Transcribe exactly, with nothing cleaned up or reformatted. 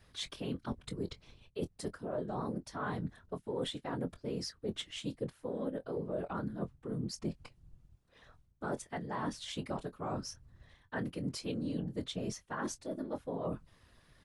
She came up to it. It took her a long time before she found a place which she could ford over on her broomstick. But at last she got across, and continued the chase faster than before.